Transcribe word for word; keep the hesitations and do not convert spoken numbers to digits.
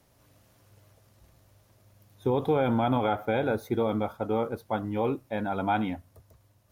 Su otro hermano Rafael ha sido embajador español en Alemania.